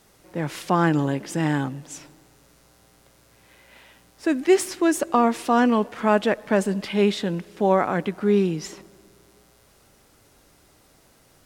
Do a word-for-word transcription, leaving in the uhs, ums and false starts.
their final exams. So this was our final project presentation for our degrees.